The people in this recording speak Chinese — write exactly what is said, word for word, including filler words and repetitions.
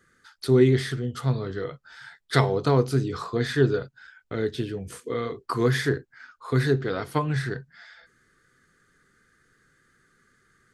作为一个视频创作者，找到自己合适的呃这种呃格式、合适的表达方式，